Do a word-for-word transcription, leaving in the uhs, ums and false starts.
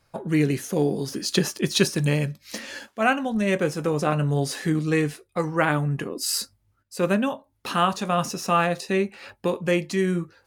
not really foes. It's just it's just a name. But animal neighbours are those animals who live around us. So they're not part of our society, but they do